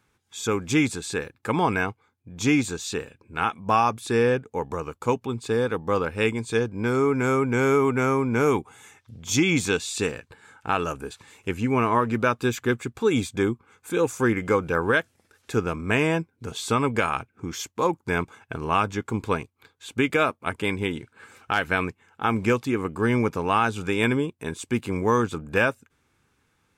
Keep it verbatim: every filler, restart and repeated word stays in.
So Jesus said, come on now, Jesus said, not Bob said, or Brother Copeland said, or Brother Hagin said. No, no, no, no, no. Jesus said. I love this. If you want to argue about this scripture, please do. Feel free to go direct to the man, the Son of God, who spoke them and lodge your complaint. Speak up. I can't hear you. All right, family. I'm guilty of agreeing with the lies of the enemy and speaking words of death